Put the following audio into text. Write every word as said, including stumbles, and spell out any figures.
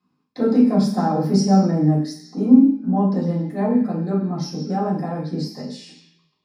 Tot i que està oficialment extint, molta gent creu que el llop marsupial encara existeix.